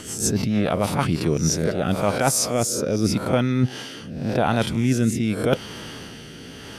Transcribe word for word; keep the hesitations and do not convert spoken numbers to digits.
die aber Fachidioten sind, die einfach das, was, also sie können, der Anatomie sind sie Götter,